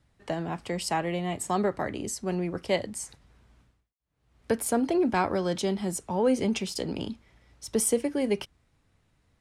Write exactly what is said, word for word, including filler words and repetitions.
them after Saturday night slumber parties when we were kids. But something about religion has always interested me, specifically the